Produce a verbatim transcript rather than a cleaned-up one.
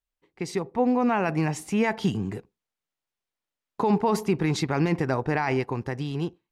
che si oppongono alla dinastia Qing. Composti principalmente da operai e contadini,